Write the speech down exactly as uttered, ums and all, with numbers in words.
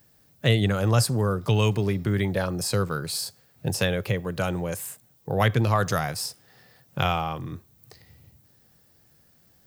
And, you know, unless we're globally booting down the servers and saying, okay, we're done with, we're wiping the hard drives. Um,